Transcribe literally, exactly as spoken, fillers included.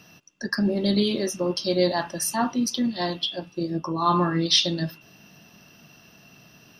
The community is located at the southeastern edge of the agglomeration of